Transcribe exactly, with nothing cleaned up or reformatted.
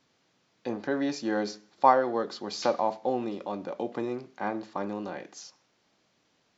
In previous years, fireworks were set off only on the opening and final nights.